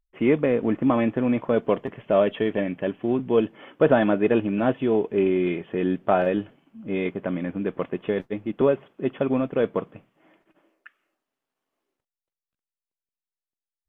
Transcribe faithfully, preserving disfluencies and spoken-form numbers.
Sí, ve, últimamente el único deporte que estaba hecho diferente al fútbol, pues además de ir al gimnasio, eh, es el pádel, eh, que también es un deporte chévere. ¿Y tú has hecho algún otro deporte?